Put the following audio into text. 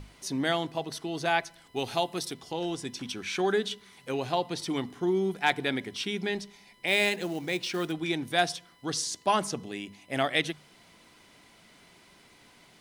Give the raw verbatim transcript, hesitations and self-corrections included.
The Maryland Public Schools Act will help us to close the teacher shortage. It will help us to improve academic achievement, and it will make sure that we invest responsibly in our education.